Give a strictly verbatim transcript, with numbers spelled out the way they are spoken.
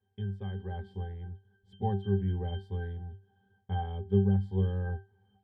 Inside Wrestling, Sports Review Wrestling, uh, The Wrestler,